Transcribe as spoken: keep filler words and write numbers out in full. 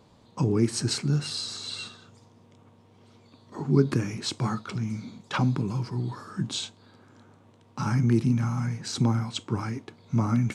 oasisless? Or would they, sparkling, tumble over words, eye meeting eye, smiles bright, mind